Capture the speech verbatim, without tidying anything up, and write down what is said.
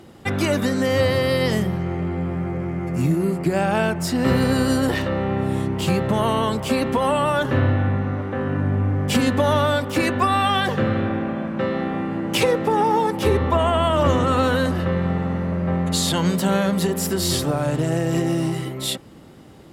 Giving in, you've got to keep on, keep on, keep on, keep on, keep on, keep on. Sometimes it's the slight edge.